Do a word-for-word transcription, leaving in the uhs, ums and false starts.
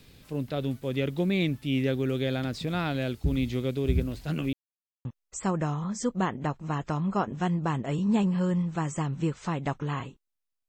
affrontato un po' di argomenti da quello che è la nazionale, alcuni giocatori che non stanno vincendo. Sau đó giúp bạn đọc và tóm gọn văn bản ấy nhanh hơn và giảm việc phải đọc lại.